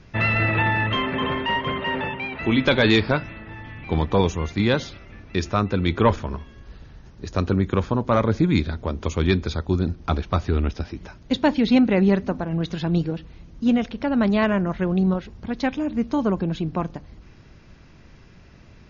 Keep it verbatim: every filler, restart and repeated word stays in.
Julita Calleja, como todos los días, está ante el micrófono. Está ante el micrófono para recibir a cuantos oyentes acuden al espacio de nuestra cita. Espacio siempre abierto para nuestros amigos y en el que cada mañana nos reunimos para charlar de todo lo que nos importa.